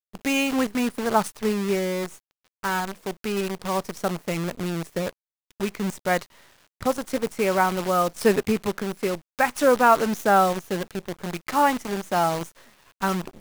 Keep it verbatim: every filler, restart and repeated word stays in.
being with me for the last three years and for being part of something that means that we can spread positivity around the world so that people can feel better about themselves, so that people can be kind to themselves. And